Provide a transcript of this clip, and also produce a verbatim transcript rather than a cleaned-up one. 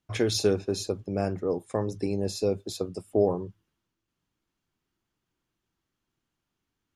The outer surface of the mandrill forms the inner surface of the form.